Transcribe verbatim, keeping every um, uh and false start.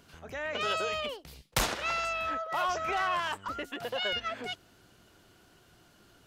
Okay. Oh God!